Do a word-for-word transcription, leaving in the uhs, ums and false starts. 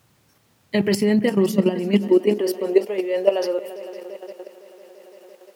El presidente ruso Vladimir Putin respondió prohibiendo las adopciones.